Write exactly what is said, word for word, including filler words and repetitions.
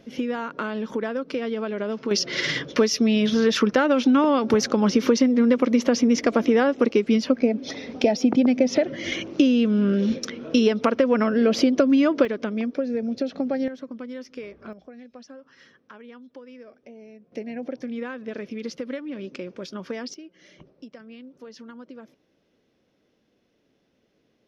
Decida al jurado que haya valorado pues pues mis resultados, ¿no? Pues como si fuesen de un deportista sin discapacidad, porque pienso que, que así tiene que ser y, y en parte, bueno, lo siento mío, pero también pues de muchos compañeros o compañeras que a lo mejor en el pasado habrían podido eh, tener oportunidad de recibir este premio y que pues no fue así, y también pues una motivación.